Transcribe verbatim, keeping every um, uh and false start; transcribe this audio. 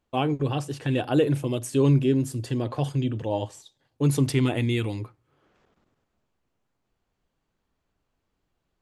Fragen du hast. Ich kann dir alle Informationen geben zum Thema Kochen, die du brauchst. Und zum Thema Ernährung.